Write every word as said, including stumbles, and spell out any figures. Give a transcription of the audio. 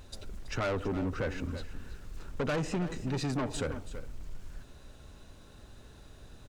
childhood impressions. But I think this is not so.